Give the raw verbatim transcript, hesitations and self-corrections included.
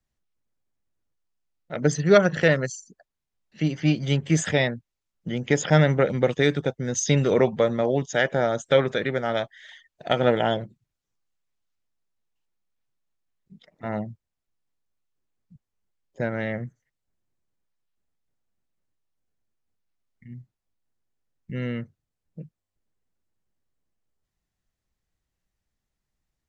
بس في واحد خامس. في في جنكيز خان. جنكيز خان إمبر- امبراطوريته كانت من الصين لأوروبا. المغول ساعتها استولوا تقريبا على أغلب العالم. اه. تمام. امم.